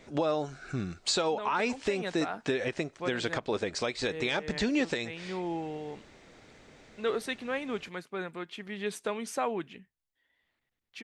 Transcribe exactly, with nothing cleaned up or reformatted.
Well, hmm. so não, I think tenha, that tá? the, I think Por there's exemplo, a couple of things. Like you said, the Aunt Petunia thing. Tenho... Não, eu sei que não é inútil, mas, por exemplo, eu tive gestão em saúde.